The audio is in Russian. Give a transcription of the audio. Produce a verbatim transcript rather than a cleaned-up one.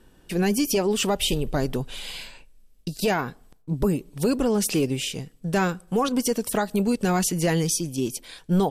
Вы найдите, я лучше вообще не пойду. Я бы выбрала следующее. Да, может быть, этот фрак не будет на вас идеально сидеть, но